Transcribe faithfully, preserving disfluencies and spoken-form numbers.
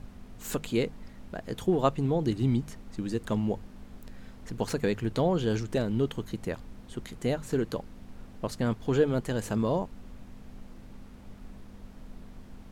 fuck yeah, bah, elle trouve rapidement des limites si vous êtes comme moi. C'est pour ça qu'avec le temps, j'ai ajouté un autre critère. Ce critère, c'est le temps. Lorsqu'un projet m'intéresse à mort,